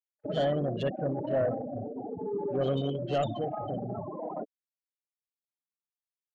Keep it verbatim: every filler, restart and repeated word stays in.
saying the victims that really need justice. And